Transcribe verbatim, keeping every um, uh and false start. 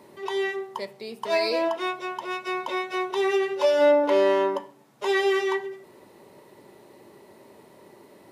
fifty-three.